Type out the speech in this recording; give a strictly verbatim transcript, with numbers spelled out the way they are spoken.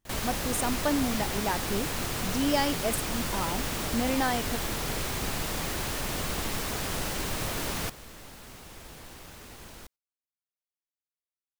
ಮತ್ತು ಸಂಪನ್ಮೂಲ ಇಲಾಖೆ ಡಿಐಎಸ್ಇಆರ್ ನಿರ್ಣಾಯಕ